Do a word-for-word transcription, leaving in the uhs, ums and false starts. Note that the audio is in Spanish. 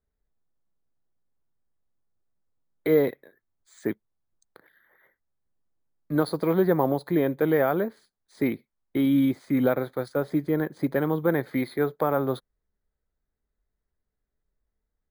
Eh, sí. Nosotros le llamamos clientes leales, sí. Y si la respuesta es sí tiene, sí tenemos beneficios para los